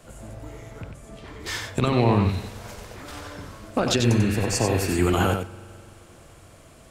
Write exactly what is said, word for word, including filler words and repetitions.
You know, Warren, I genuinely felt sorry for you when I heard